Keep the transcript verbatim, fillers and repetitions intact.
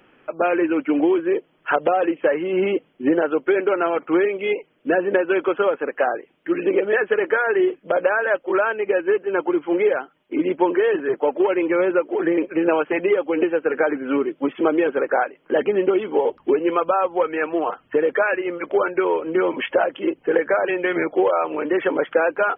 habari za uchunguzi, habari sahihi zinazopendwa na watu wengi na zinazoikosoa serikali. Tulitegemea serikali badala ya kulani gazeti na kulifungia ilipongeze kwa kuwa lingeweza linawasaidia kuendesha serikali vizuri, kusimamia serikali. Lakini ndio hivyo, wenye mabavu wameamua. Serikali imekuwa ndio ndio mshtaki, serikali ndio imekuwa muendesha mashtaka,